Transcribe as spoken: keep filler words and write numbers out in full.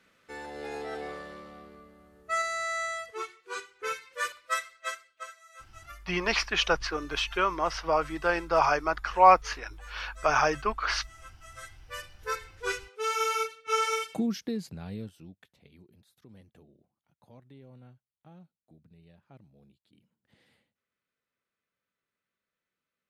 Die nächste Station des Stürmers war wieder in der Heimat Kroatien, bei Hajduk Split. Kušte znajo zvuk teju instrumentov, akordeona a gubneje harmoniki.